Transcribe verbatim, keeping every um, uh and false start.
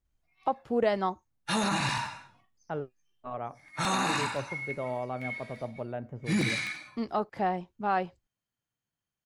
Oppure no. Allora, ti dico subito la mia patata bollente subito. Mm, ok, vai.